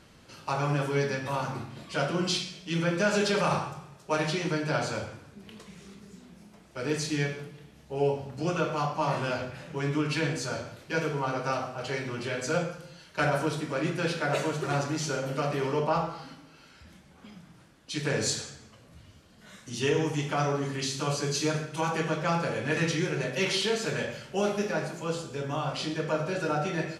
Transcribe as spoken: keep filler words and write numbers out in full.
Aveau nevoie de bani. Și atunci inventează ceva. Oare ce inventează? Vedeți, e o bună papală, o indulgență. Iată cum arăta acea indulgență, care a fost tipărită și care a fost transmisă în toată Europa. Citez. Eu, vicarul lui Hristos, îți iert toate păcatele, nelegiurile, excesele, oricâte ați fost de mari și îndepărtez de la tine